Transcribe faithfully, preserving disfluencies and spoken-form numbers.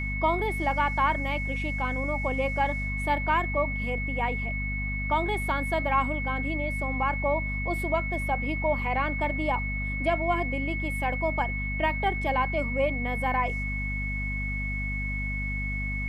कांग्रेस लगातार नए कृषि कानूनों को लेकर सरकार को घेरती आई है। कांग्रेस सांसद राहुल गांधी ने सोमवार को उस वक्त सभी को हैरान कर दिया जब वह दिल्ली की सड़कों पर ट्रैक्टर चलाते हुए नजर आए।